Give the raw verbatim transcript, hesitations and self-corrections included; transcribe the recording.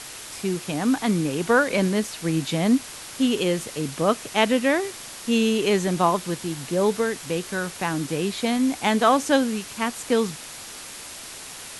to him, a neighbor in this region. He is a book editor. He is involved with the Gilbert Baker Foundation and also the Catskills